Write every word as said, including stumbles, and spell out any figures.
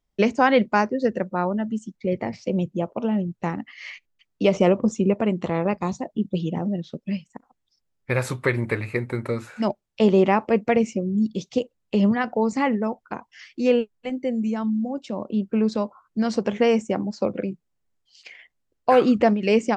Él estaba en el patio, se trepaba a una bicicleta, se metía por la ventana y hacía lo posible para entrar a la casa y pues ir a donde nosotros estábamos. Era súper inteligente entonces. No, él era, él parecía un, ni- es que es una cosa loca y él entendía mucho, incluso nosotros le decíamos zorrito. O- y también le decía,